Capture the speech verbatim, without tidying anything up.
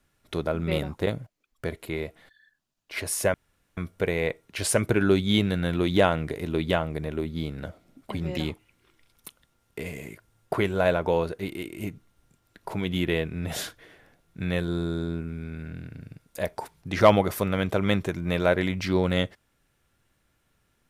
Vero. totalmente, perché c'è sempre, c'è sempre lo yin nello yang e lo yang nello yin, È quindi vero. eh, quella è la cosa, e, e- e, come dire, nel, nel- ecco, diciamo che fondamentalmente nella religione